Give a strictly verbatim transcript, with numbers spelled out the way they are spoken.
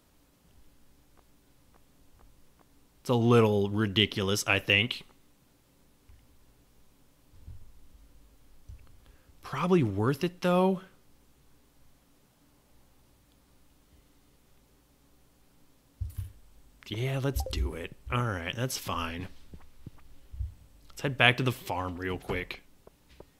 It's a little ridiculous, I think. Probably worth it, though. Yeah, let's do it. All right, that's fine. Let's head back to the farm real quick.